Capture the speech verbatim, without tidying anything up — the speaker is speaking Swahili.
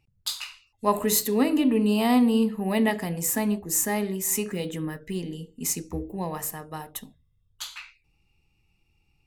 Wakristo wengi duniani huenda kanisani kusali siku ya Jumapili isipokuwa wa Sabato.